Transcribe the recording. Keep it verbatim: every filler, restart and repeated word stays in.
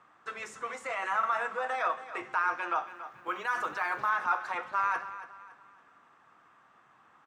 จะมีสกู๊ปพิเศษนะครับมาให้เพื่อนๆได้แบบติดตามกันแบบวันนี้น่าสนใจมากๆครับใครพลาด